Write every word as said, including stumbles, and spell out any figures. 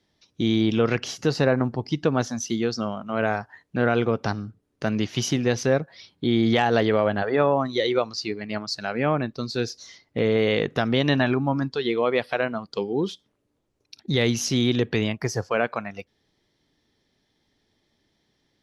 y los requisitos eran un poquito más sencillos, no, no era, no era algo tan, tan difícil de hacer y ya la llevaba en avión, ya íbamos y veníamos en avión, entonces eh, también en algún momento llegó a viajar en autobús y ahí sí le pedían que se fuera con el